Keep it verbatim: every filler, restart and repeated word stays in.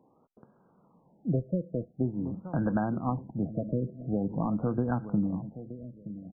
The church was busy, and the man asked the shepherd to wait until the afternoon.